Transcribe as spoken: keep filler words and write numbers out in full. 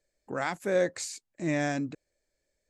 graphics and